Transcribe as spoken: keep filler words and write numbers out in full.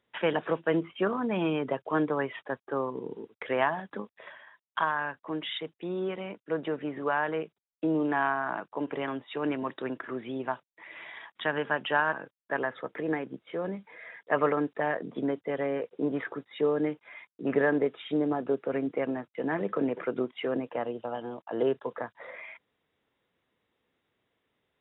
C'è la propensione, da quando è stato creato, a concepire l'audiovisuale in una comprensione molto inclusiva. C'aveva già dalla sua prima edizione la volontà di mettere in discussione il grande cinema d'autore internazionale con le produzioni che arrivavano all'epoca.